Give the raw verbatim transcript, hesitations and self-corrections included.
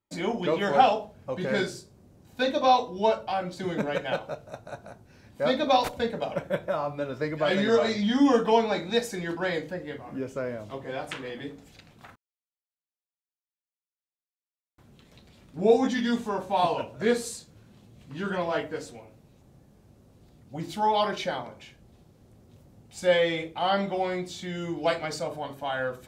you with Go your help, okay. because think about what I'm doing right now. Yep. Think about, think about it. I'm gonna think about it. You're, you are going like this in your brain thinking about it. Yes, I am. Okay, that's a maybe. What would you do for a follow? This, you're gonna like this one. We throw out a challenge. Say, I'm going to light myself on fire